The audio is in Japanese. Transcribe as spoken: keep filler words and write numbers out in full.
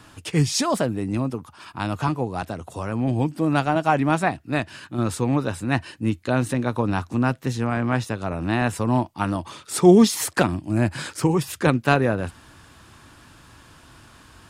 決勝戦で日本とあの韓国が当たる、これも本当になかなかありませんね。うん、そのですね日韓戦がこうなくなってしまいましたからね、そのあの喪失感ね、喪失感たるやです。